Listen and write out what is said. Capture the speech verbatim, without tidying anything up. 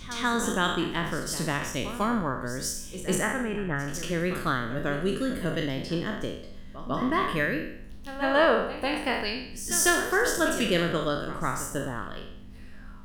Tell us about the efforts to vaccinate farm workers is F M eighty-nine's Carrie Klein with our weekly COVID nineteen update. Welcome back, Carrie. Hello. Hello. Thanks, Kathleen. So first, let's begin with a look across the valley.